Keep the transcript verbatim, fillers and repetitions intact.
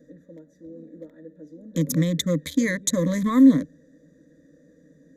It's made to appear totally harmless.